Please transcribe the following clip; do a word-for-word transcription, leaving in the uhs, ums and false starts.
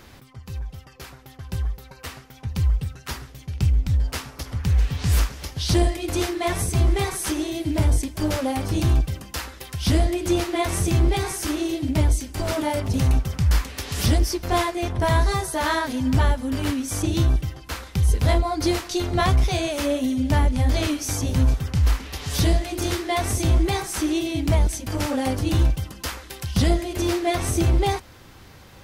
Je lui dis merci, merci, merci pour la vie. Je lui dis merci, merci, merci pour la vie. Je ne suis pas né par hasard, il m'a voulu ici. C'est vraiment Dieu qui m'a créé, il m'a bien réussi. Je lui dis merci, merci, merci pour la vie. Je lui dis merci, merci.